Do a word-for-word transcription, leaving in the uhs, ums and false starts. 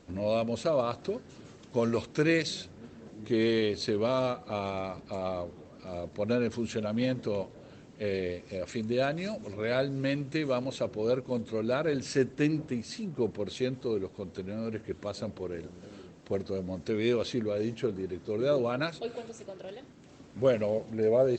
No damos abasto con los tres que se va a, a, a poner en funcionamiento eh, a fin de año. Realmente vamos a poder controlar el setenta y cinco por ciento de los contenedores que pasan por el puerto de Montevideo, así lo ha dicho el director de aduanas. ¿Hoy cuánto se controla? Bueno, le va a decir